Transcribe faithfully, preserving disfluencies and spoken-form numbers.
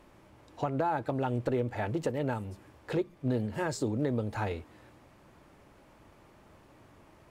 Honda กำลังเตรียมแผนที่จะแนะนำคลิกหนึ่งห้าศูนย์ในเมืองไทย